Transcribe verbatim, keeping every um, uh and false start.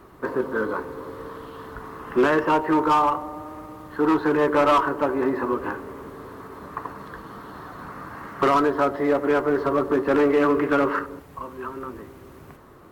नए साथियों का शुरू से लेकर आखिर तक यही सबक है। पुराने साथी अपने अपने सबक पे चलेंगे, उनकी तरफ आप ध्यान न दें।